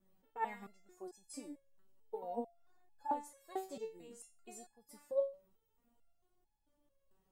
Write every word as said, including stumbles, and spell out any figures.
by one hundred forty-two, or cos fifty degrees is equal to four